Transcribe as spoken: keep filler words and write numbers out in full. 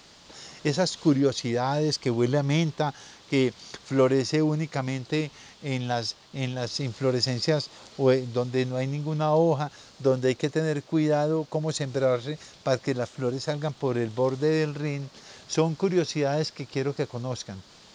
Esas curiosidades, que huele a menta, que florece únicamente en las, en las inflorescencias o donde no hay ninguna hoja, donde hay que tener cuidado cómo sembrarse para que las flores salgan por el borde del rin. Son curiosidades que quiero que conozcan.